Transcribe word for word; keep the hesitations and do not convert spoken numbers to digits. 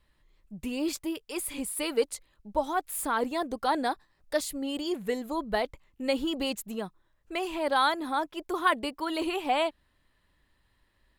ਦੇਸ਼ ਦੇ ਇਸ ਹਿੱਸੇ ਵਿੱਚ ਬਹੁਤ ਸਾਰੀਆਂ ਦੁਕਾਨਾਂ ਕਸ਼ਮੀਰੀ ਵਿਲਵੋ ਬੈਟ ਨਹੀਂ ਵੇਚਦੀਆਂ। ਮੈਂ ਹੈਰਾਨ ਹਾਂ ਕੀ ਤੁਹਾਡੇ ਕੋਲ ਇਹ ਹੈ।